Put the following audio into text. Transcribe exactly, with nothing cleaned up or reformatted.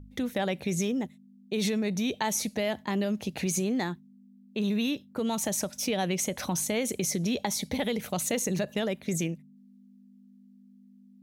tout faire la cuisine. Et je me dis, ah super, un homme qui cuisine. Et lui commence à sortir avec cette Française et se dit, ah super, elle est française, elle va faire la cuisine.